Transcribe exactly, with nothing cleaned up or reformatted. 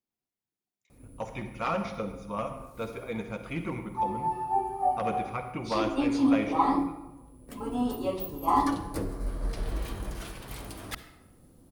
Auf dem Plan stand zwar, dass wir eine Vertretung bekommen, aber de facto war es ein Freistunde.